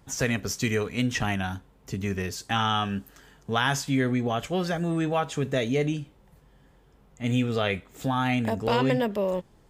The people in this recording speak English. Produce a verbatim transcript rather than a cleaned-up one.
setting up a studio in China to do this. Um, last year we watched, what was that movie we watched with that Yeti? And he was like flying and glowing. Abominable.